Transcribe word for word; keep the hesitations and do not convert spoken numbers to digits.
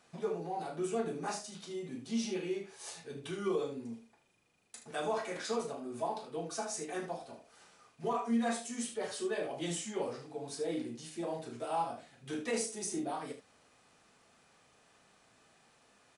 Au bout d'un moment, on a besoin de mastiquer, de digérer, de, euh, d'avoir quelque chose dans le ventre, donc ça c'est important. Moi, une astuce personnelle, alors bien sûr, je vous conseille les différentes barres, de tester ces barres.